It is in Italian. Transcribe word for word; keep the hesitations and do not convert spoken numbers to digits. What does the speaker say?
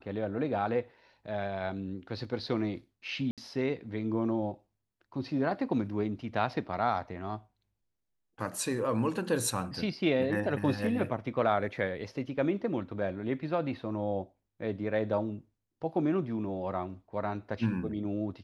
che a livello legale ehm, queste persone scisse vengono considerate come due entità separate, no? Pazzesco, ah, molto interessante. Sì, sì, eh, te lo consiglio, è Eh, particolare, cioè esteticamente molto bello. Gli episodi sono, eh, direi, da un poco meno di un'ora, un quarantacinque mm. minuti,